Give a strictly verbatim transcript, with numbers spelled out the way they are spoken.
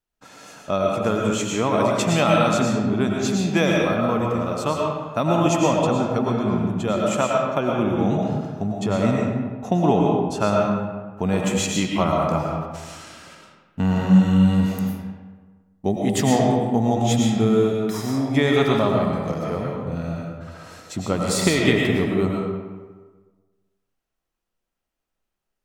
아, 기다려주시고요. 아직 참여 안 하신 분들은 침대 말머리 달아서 단문 오십 원, 장문 백 원 드는 문자 샵 팔구일공 공짜인 콩으로 사연 보내주시기 바랍니다. 음, 목 이충옥 원목 침대 두 개가 더 남아있는 것 같아요. 네. 지금까지 세 개 드렸고요.